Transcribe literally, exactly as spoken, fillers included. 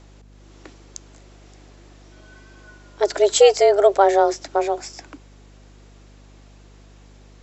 Отключи эту игру, пожалуйста, пожалуйста.